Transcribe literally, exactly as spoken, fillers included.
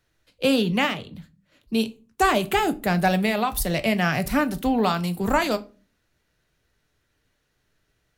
ei näin. Niin tämä ei käykään tälle meidän lapselle enää, että häntä tullaan niin kuin rajoittamaan